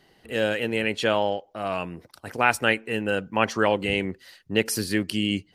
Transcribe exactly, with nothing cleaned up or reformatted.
uh, in the N H L. Um, like last night in the Montreal game, Nick Suzuki